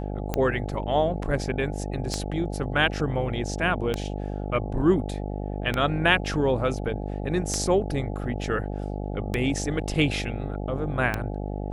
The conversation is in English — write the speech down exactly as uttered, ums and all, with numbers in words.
according to all precedents in disputes of matrimony established, a brute, an unnatural husband, an insulting creature, a base imitation of a man,